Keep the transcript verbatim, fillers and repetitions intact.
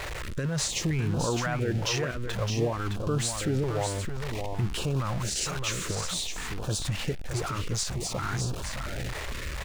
Then a stream, or rather jet, of water burst through the wall and came out with such force as to hit the opposite side.